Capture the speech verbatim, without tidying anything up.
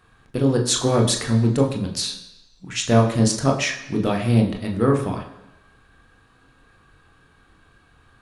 Better let scribes come with documents, which thou canst touch with thy hand and verify.